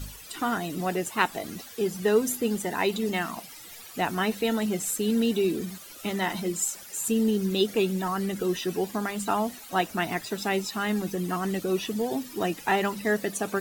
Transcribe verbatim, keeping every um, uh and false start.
time, what has happened is those things that I do now, that my family has seen me do, and that has seen me make a non-negotiable for myself, like my exercise time was a non-negotiable. Like, I don't care if it's upper